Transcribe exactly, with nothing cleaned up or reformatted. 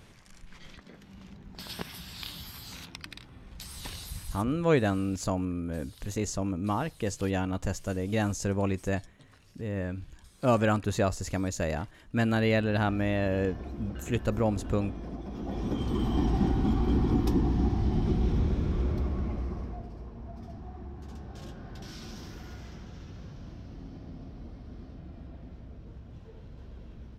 Han var ju den som, precis som Marquez, då gärna testade gränser och var lite eh, överentusiastisk kan man ju säga. Men när det gäller det här med flytta bromspunkt